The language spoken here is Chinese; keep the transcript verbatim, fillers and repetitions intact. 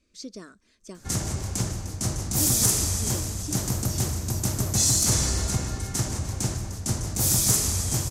市长将和